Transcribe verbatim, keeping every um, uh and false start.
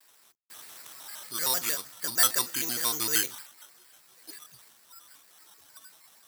Roger, the backup team is on the way.